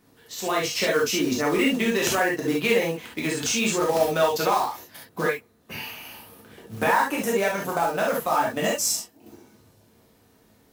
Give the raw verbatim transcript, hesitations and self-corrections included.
sliced cheddar cheese. Now, we didn't do this right at the beginning because the cheese would have all melted off. Great. Back into the oven for about another five minutes.